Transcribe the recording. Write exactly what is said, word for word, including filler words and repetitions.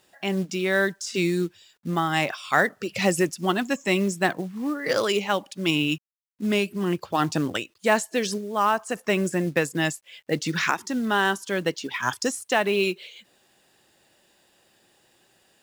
and dear to my heart because it's one of the things that really helped me make my quantum leap. Yes, there's lots of things in business that you have to master, that you have to study.